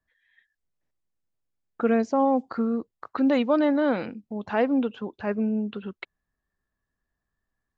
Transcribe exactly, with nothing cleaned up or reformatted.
그래서 그 근데 이번에는 뭐 다이빙도 좋 다이빙도 좋